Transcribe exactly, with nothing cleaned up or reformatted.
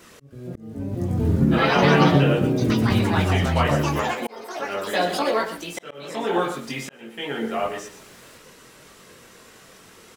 So it only works with descending fingerings, obviously.